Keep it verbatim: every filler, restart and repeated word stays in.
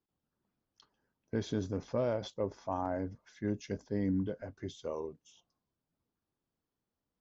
This is the first of five future-themed episodes.